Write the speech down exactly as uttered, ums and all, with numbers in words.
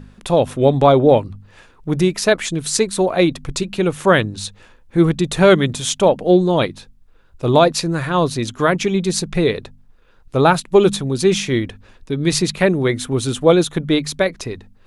off one by one, with the exception of six or eight particular friends who had determined to stop all night. The lights in the houses gradually disappeared. The last bulletin was issued that Missus Kenwigs was as well as could be expected,